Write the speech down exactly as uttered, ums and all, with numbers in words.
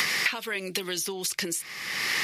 covering the resource cons-